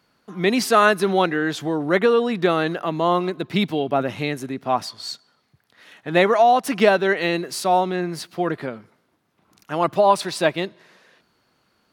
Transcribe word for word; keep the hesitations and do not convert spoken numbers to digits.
Many signs and wonders were regularly done among the people by the hands of the apostles. And they were all together in Solomon's portico. I want to pause for a second